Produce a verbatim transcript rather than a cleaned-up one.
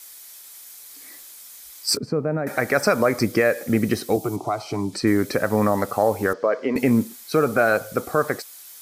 So, so then I, I guess I'd like to get maybe just open question to to everyone on the call here, but in, in sort of the, the perfect